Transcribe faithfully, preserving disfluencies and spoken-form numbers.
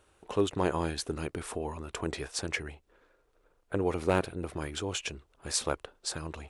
closed my eyes the night before on the twentieth century, and what of that and of my exhaustion, I slept soundly.